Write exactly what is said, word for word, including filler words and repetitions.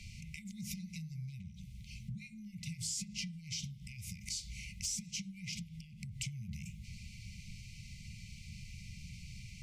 Everything in the middle. We want to have situational ethics, situational opportunity.